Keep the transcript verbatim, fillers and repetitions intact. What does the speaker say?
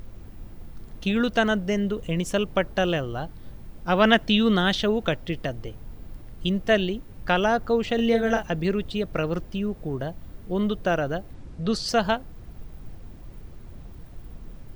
ಕೀಳುತನದ್ದೆಂದು ಎಣಿಸಲ್ಪಟ್ಟಲ್ಲೆಲ್ಲ ಅವನತಿಯೂ ನಾಶವೂ ಕಟ್ಟಿಟ್ಟದ್ದೇ. ಇಂಥಲ್ಲಿ ಕಲಾಕೌಶಲ್ಯಗಳ ಅಭಿರುಚಿಯ ಪ್ರವೃತ್ತಿಯೂ ಕೂಡ ಒಂದು ಥರದ ದುಸ್ಸಹ